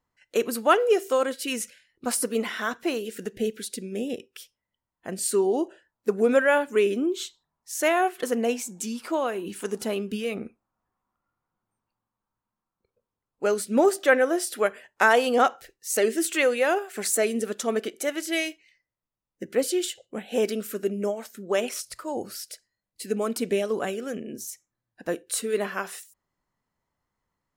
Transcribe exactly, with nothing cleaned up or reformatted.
It was one the authorities must have been happy for the papers to make, and so the Woomera Range served as a nice decoy for the time being. Whilst most journalists were eyeing up South Australia for signs of atomic activity, the British were heading for the northwest coast to the Montebello Islands, about two and a half